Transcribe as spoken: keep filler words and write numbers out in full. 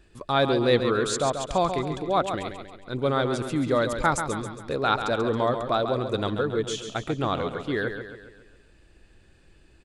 Idle laborers stopped talking to watch me, and when I was a few yards past them, they laughed at a remark by one of the number which I could not overhear.